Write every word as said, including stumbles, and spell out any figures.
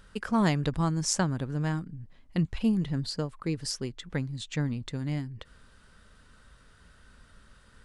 He climbed upon the summit of the mountain, and pained himself grievously to bring his journey to an end.